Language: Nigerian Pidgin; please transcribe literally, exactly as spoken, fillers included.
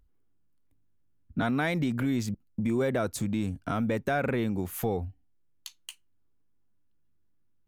Na nine degrees be weather today and better rain go fall.